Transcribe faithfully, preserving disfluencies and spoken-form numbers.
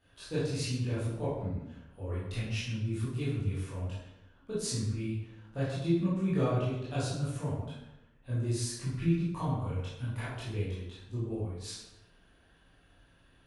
so that he seemed to have forgotten or intentionally forgiven the affront, but simply that he did not regard it as an affront, and this completely conquered and captivated the boys.